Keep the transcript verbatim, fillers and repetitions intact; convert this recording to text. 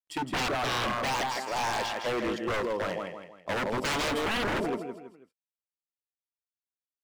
YouTube.com backslash Heritage Growth Plan.